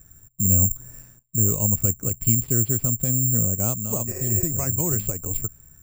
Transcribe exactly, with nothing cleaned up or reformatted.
you know, they're almost like, like Teamsters or something. They're like, oh, no, well, they ride motorcycles for